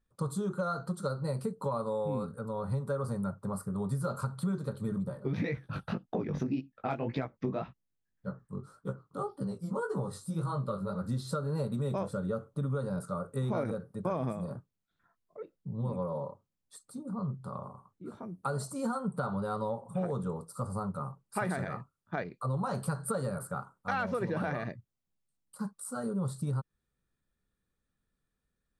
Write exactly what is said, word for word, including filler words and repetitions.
途中から、途中からね、結構あの、うん、あの、変態路線になってますけど、実は決めるときは決めるみたいな。ね、かっこよすぎ。あのギャップが。ギャップ。いや、だってね、今でもシティハンターってなんか実写でね、リメイクしたりやってるぐらいじゃないですか。映画でやってたんですね。はい、もうだから、シティハンター。あの、シティハンターもね、あの、北条司さんか。はいはいはい。はい。あの、前、キャッツアイじゃないですか。ああ、そうですよ。はいはい。キャッツアイよりもシティハンター。